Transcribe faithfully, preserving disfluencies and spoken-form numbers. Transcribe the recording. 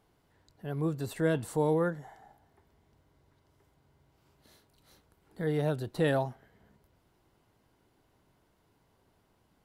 And I move the thread forward. There you have the tail.